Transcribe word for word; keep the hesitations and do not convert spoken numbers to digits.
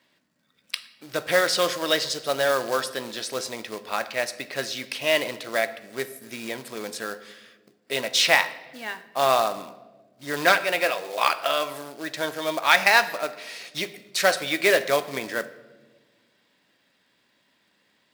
The parasocial relationships on there are worse than just listening to a podcast because you can interact with the influencer in a chat. Yeah. Um, you're not going to get a lot of return from them. I have, a, you trust me, you get a dopamine drip